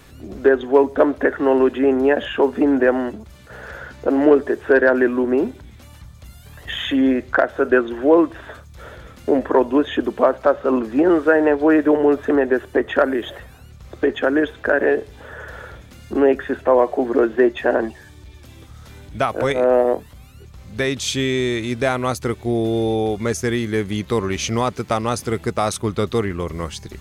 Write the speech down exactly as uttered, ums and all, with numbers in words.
dezvoltăm tehnologie în ea și o vindem în multe țări ale lumii. Și ca să dezvolți un produs și după asta să-l vinzi, ai nevoie de o mulțime de specialiști. Specialiști care nu existau acum vreo zece ani. Da, păi uh, de aici și ideea noastră cu meseriile viitorului și nu atât a noastră cât a ascultătorilor noștri.